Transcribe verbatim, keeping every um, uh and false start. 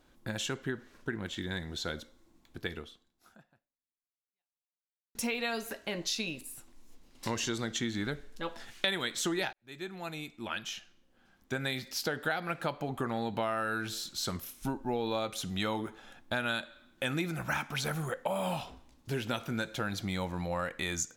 Uh, she'll pretty much eat anything besides potatoes. Potatoes and cheese. Oh, she doesn't like cheese either? Nope. Anyway, so yeah, they didn't want to eat lunch. Then they start grabbing a couple granola bars, some fruit roll-ups, some yogurt, and uh, and leaving the wrappers everywhere. Oh, there's nothing that turns me over more is